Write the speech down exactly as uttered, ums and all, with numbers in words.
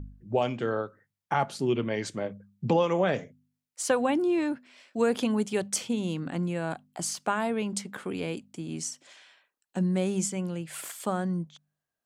wonder, absolute amazement, blown away. So when you're working with your team and you're aspiring to create these amazingly fun,